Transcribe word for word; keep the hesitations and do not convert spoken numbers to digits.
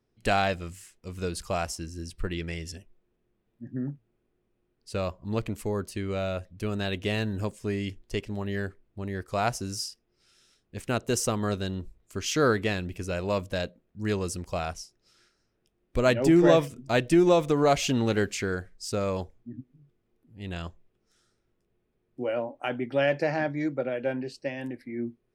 dive of, of those classes is pretty amazing. Mm-hmm. So I'm looking forward to uh, doing that again and hopefully taking one of your one of your classes. If not this summer, then for sure again, because I love that realism class. But I no do pressure. love I do love the Russian literature. So, you know. Well, I'd be glad to have you, but I'd understand if you